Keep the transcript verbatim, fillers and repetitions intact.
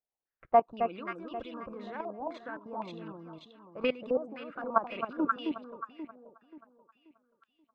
К таким людям принадлежал Ишак Януни, религиозный реформатор Индии,